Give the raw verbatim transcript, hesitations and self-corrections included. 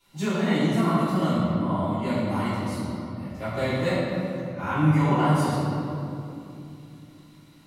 주변에 인상 안 좋다는 어, 이야기 많이 들었습니다. 네, 대학 다닐 때 안경을 안 썼습니다.